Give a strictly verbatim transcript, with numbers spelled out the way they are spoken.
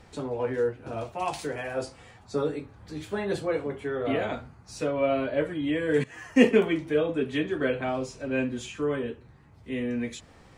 son-in-law here, uh, Foster, has. So explain this what, what you're... Uh, yeah, so uh, every year we build a gingerbread house and then destroy it in... Ex